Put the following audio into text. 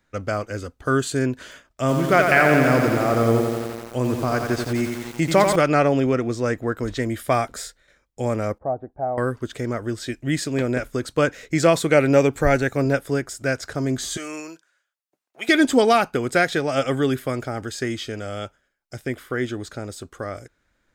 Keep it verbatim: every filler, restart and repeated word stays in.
about as a person. Um, we've got Alan Maldonado on the pod this week. He talks about not only what it was like working with Jamie Foxx on uh, Project Power, which came out re- recently on Netflix, but he's also got another project on Netflix that's coming soon. We get into a lot, though. It's actually a, lot, a really fun conversation. Uh, I think Fraser was kind of surprised.